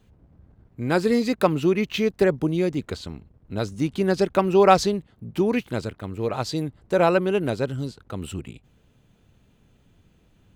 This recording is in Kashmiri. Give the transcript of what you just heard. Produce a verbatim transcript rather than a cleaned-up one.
نظرِ ہٕنٛزِ کمزوٗری چھِ ترٛےٚ بُنیٲدی قٕسٕم، نزدیٖکی نظر کمزور آسٕنۍ، دوٗرٕچ نظر کمزور آسٕنۍ، تہٕ رلہٕ مِلہِ نظرِ ہٕنٛز کمزوٗری۔